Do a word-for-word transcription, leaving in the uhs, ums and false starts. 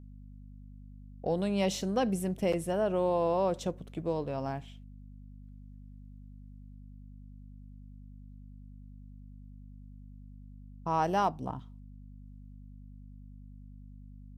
Onun yaşında bizim teyzeler o çaput gibi oluyorlar. Hale abla.